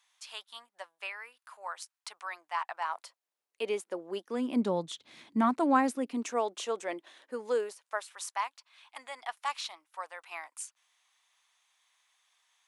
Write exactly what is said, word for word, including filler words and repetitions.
taking the very course to bring that about. It is the weakly indulged, not the wisely controlled children who lose first respect and then affection for their parents.